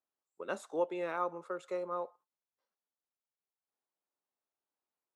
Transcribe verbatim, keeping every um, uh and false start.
When that Scorpion album first came out